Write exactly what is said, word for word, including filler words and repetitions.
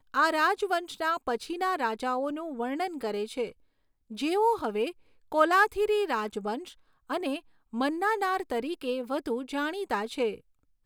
આ રાજવંશના પછીના રાજાઓનું વર્ણન કરે છે, જેઓ હવે કોલાથિરી રાજવંશ અને મન્નાનાર તરીકે વધુ જાણીતા છે.